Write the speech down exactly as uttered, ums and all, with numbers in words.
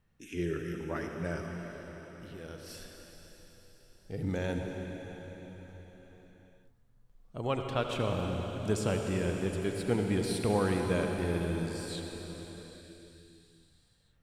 Here and right now. Yes. Amen. I want to touch on this idea. It's, it's going to be a story that is